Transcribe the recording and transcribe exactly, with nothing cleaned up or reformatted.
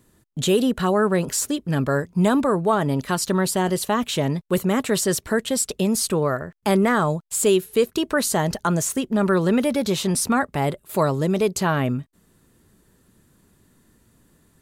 J D Power ranks Sleep Number number one in customer satisfaction with mattresses purchased in-store. And now, save fifty percent on the Sleep Number Limited Edition Smart Bed for a limited time.